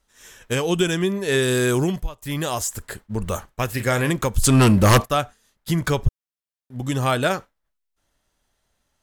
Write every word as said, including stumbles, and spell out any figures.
E, o dönemin e, Rum patriğini astık burada. Patrikhanenin kapısının önünde. Hatta Kin kapı bugün hala